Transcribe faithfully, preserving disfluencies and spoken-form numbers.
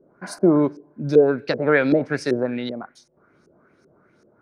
to the category of matrices and linear maps.